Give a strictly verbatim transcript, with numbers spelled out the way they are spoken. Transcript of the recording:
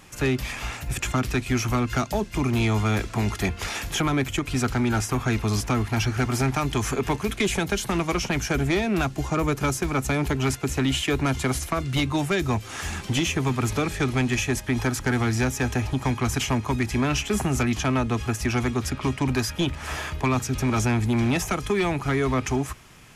W czwartek już walka o turniejowe punkty. Trzymamy kciuki za Kamila Stocha i pozostałych naszych reprezentantów. Po krótkiej świąteczno-noworocznej przerwie na pucharowe trasy wracają także specjaliści od narciarstwa biegowego. Dziś w Oberstdorfie odbędzie się sprinterska rywalizacja techniką klasyczną kobiet i mężczyzn, zaliczana do prestiżowego cyklu Tour de Ski. Polacy tym razem w nim nie startują. Krajowa czołówka